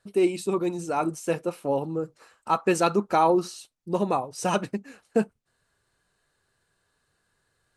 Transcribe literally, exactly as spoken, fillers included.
ter isso organizado de certa forma, apesar do caos normal, sabe?